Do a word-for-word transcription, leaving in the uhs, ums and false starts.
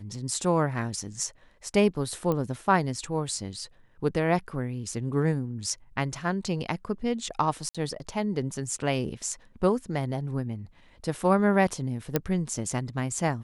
and storehouses, stables full of the finest horses, with their equerries and grooms, and hunting equipage, officers, attendants, and slaves, both men and women, to form a retinue for the princess and myself.